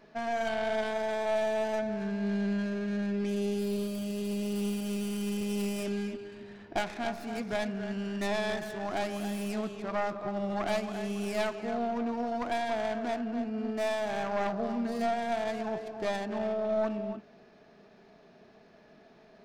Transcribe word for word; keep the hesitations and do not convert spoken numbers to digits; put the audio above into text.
آمين. أحسب الناس أن يتركوا أن يقولوا آمنا وهم لا يفتنون